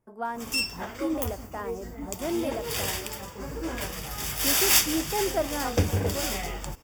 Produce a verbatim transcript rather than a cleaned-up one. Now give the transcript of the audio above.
भगवान की भक्ति में लगता है, भजन में लगता है, क्योंकि कीर्तन करना